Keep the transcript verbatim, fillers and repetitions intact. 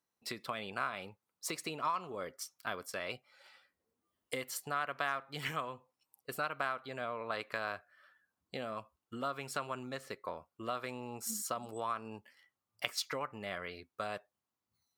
to twenty-nine, sixteen onwards, I would say, it's not about, you know, it's not about, you know, like, uh, you know, loving someone mythical, loving someone extraordinary, but